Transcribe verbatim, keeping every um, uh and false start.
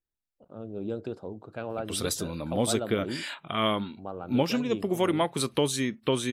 посредствено на мозъка. А, можем ли да поговорим малко за този, този